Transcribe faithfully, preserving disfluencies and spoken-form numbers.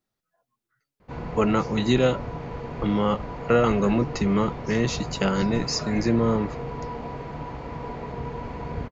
mbona ugira amarangamutima menshi cyane sinzi impamvu